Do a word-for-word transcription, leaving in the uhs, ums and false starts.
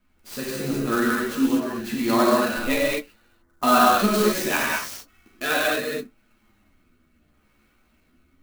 sixteen of thirty for two hundred two yards and a kick. Uh, took six sacks. Uh,